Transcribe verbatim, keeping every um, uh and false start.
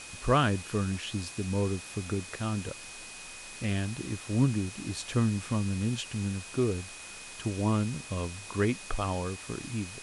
Pride furnishes the motive for good conduct, and, if wounded, is turned from an instrument of good to one of great power for evil.